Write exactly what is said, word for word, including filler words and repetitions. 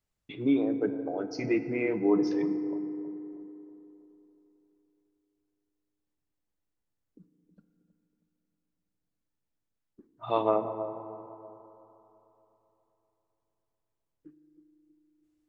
देखनी है, बट कौन सी देखनी है वो डिसाइड नहीं हुआ। हाँ हाँ।